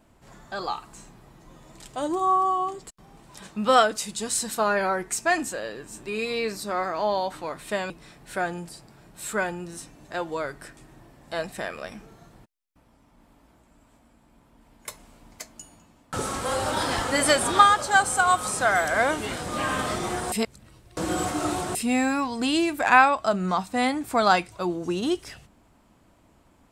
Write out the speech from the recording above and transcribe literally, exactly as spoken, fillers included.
A lot. A lot! But to justify our expenses, these are all for family, friends, friends at work, and family. This is matcha soft serve. If you leave out a muffin for like a week,